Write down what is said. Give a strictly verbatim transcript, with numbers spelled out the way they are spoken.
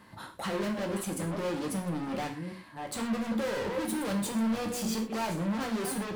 관련법이 제정될 예정입니다. 정부는 또 호주 원주민의 지식과 문화예술을